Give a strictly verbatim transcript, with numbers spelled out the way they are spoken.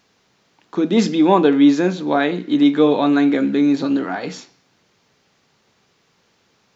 Could this be one of the reasons why illegal online gambling is on the rise?